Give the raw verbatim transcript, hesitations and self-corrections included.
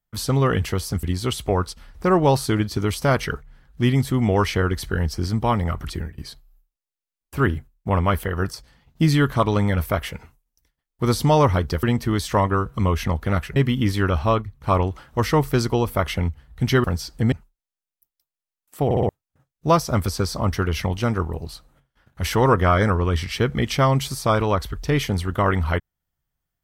have similar interests in activities or sports that are well suited to their stature, leading to more shared experiences and bonding opportunities. three. One of my favorites, easier cuddling and affection. With a smaller height difference, leading to a stronger emotional connection. It may be easier to hug, cuddle, or show physical affection, contribute in four. Less emphasis on traditional gender roles. A shorter guy in a relationship may challenge societal expectations regarding height